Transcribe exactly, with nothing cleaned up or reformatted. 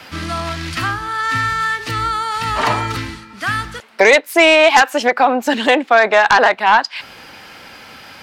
Grüezi, herzlich willkommen zur neuen Folge à la carte.